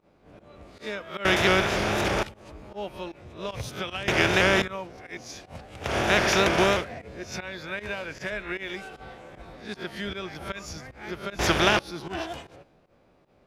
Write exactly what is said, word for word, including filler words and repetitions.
Yeah, very good. Awful loss to Lagan there, you know, it's excellent work. It sounds an eight out of ten, really. Just a few little defensive, defensive lapses, which